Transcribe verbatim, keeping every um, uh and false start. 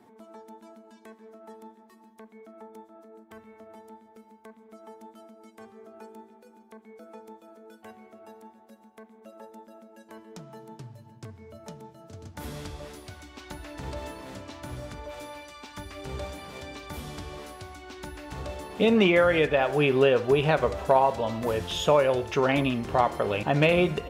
In the area that we live, we have a problem with soil draining properly. I made